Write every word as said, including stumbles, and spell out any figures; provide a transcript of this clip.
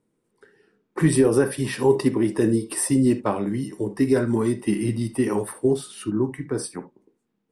Plusieurs affiches anti-britanniques signées par lui ont également été éditées en France sous l'Occupation.